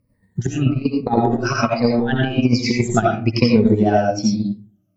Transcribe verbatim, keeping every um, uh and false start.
Dreaming Big Babu Khan and One Day This Dream Might became a reality.